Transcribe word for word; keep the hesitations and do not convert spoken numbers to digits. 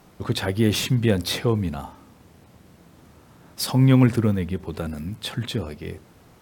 그 자기의 신비한 체험이나 성령을 드러내기보다는 철저하게